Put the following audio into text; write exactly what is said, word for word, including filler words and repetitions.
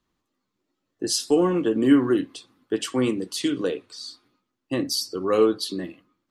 This formed a new route between the two lakes, hence the road's name.